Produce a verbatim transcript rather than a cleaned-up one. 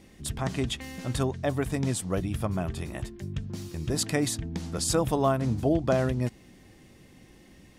package until everything is ready for mounting it. In this case, the self-aligning ball bearing